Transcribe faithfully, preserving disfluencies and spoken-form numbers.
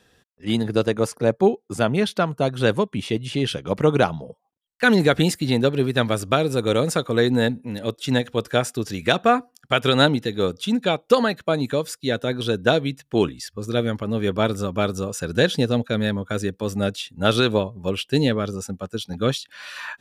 Link do tego sklepu zamieszczam także w opisie dzisiejszego programu. Kamil Gapiński, dzień dobry, witam Was bardzo gorąco. Kolejny odcinek podcastu Trigapa. Patronami tego odcinka Tomek Panikowski, a także Dawid Pulis. Pozdrawiam panowie bardzo, bardzo serdecznie. Tomka miałem okazję poznać na żywo w Olsztynie, bardzo sympatyczny gość.